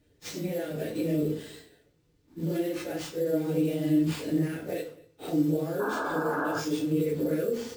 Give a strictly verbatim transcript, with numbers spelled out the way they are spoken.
you know, that, you know, when it's best for your audience and that, but a large part of social media growth